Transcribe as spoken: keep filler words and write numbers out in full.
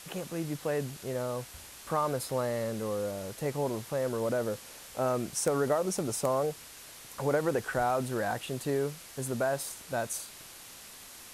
I can't believe you played, you know, Promised Land or uh, Take Hold of the Flame or whatever. Um, so regardless of the song, whatever the crowd's reaction to is the best, that's